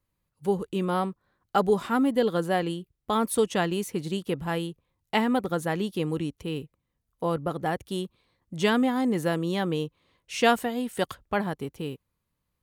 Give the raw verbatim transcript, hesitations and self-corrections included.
وہ امام ابو حامد الغزالی پانچ سو چالیس ہجری کے بھائی احمد غزالی کے مرید تھے اور بغداد کی جامعہ نظامیہ میں شافعی فقہ پڑھاتے تھے۔